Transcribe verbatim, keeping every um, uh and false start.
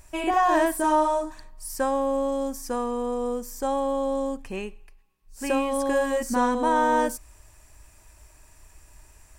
made us all. Soul, soul, soul cake. Please, good mama.